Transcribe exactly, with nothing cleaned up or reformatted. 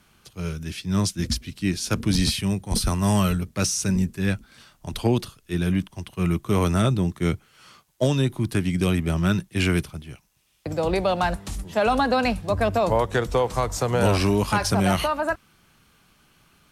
des Finances d'expliquer sa position concernant le pass sanitaire, entre autres, et la lutte contre le corona. Donc, euh, on écoute Avigdor Lieberman et je vais traduire. Avigdor Lieberman, shalom adoni, boker tov. Boker tov, chag sameach. Bonjour, chag sameach.